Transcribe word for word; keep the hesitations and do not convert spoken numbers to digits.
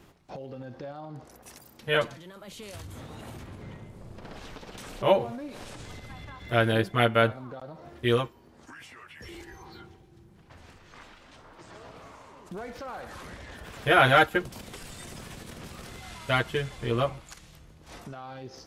Holding it down. Yep. Charging up my shields. Oh. Uh, nice, my bad. Got him, got him. Heal up. Right side. Yeah, I got you. Got you. Heal up. Nice.